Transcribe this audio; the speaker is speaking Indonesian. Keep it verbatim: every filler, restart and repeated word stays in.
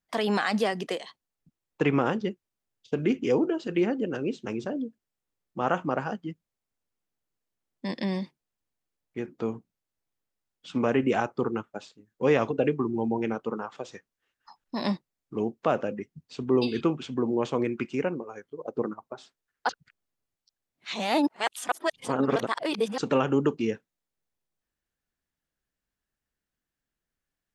terima aja gitu ya? Terima aja. Sedih, ya udah sedih aja, nangis, nangis aja. Marah, marah aja. Mm-mm. Gitu. Sembari diatur nafasnya. Oh ya, aku tadi belum ngomongin atur nafas ya. Mm-mm. Lupa tadi. Sebelum itu, sebelum ngosongin pikiran malah itu atur nafas. Setelah duduk ya.